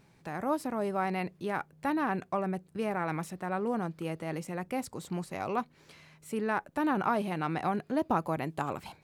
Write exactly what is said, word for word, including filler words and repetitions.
tai Roosa Roivainen, ja tänään olemme vierailemassa täällä Luonnontieteellisellä keskusmuseolla, sillä tänään aiheenamme on lepakoiden talvi.